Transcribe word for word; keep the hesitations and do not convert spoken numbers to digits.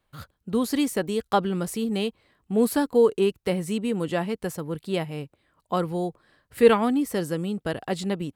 دوسری صدی قبل مسیح نے موسیٰ کو ایک تہذیبی مجاہد تصور کیا ہے اور وہ فرعونی سرزمین پر اجنبی